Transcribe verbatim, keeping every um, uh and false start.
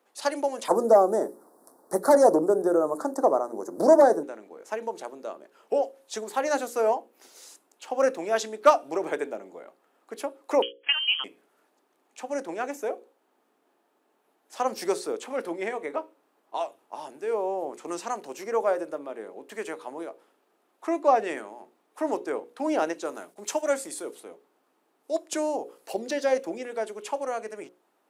살인범은 잡은 다음에 베카리아 논변대로라면 칸트가 말하는 거죠. 물어봐야 된다는 거예요. 살인범 잡은 다음에 어? 지금 살인하셨어요? 처벌에 동의하십니까? 물어봐야 된다는 거예요. 그렇죠? 그럼 처벌에 동의하겠어요? 사람 죽였어요. 처벌 동의해요 걔가? 아, 아, 안 돼요. 저는 사람 더 죽이러 가야 된단 말이에요. 어떻게 제가 감옥에 가... 그럴 거 아니에요. 그럼 어때요? 동의 안 했잖아요. 그럼 처벌할 수 있어요? 없어요? 없죠. 범죄자의 동의를 가지고 처벌을 하게 되면